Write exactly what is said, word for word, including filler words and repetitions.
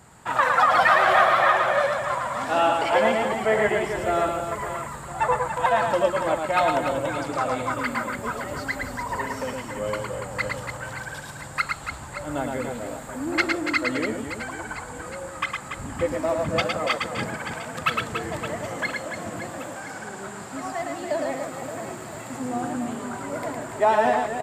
Uh, I think we figured he's, um, I'd have to look at my calendar, but I think he's about eighteen. I'm not good at that. Are you? You pick him up on that? Got it?